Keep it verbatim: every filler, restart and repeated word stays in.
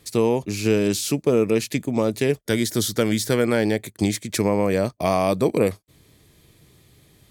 z toho, že super reštiku máte, takisto sú tam vystavené aj nejaké knižky, čo mám aj ja. A dobre.